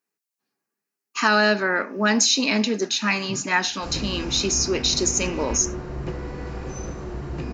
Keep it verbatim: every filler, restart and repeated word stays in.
However, once she entered the Chinese national team, she switched to singles.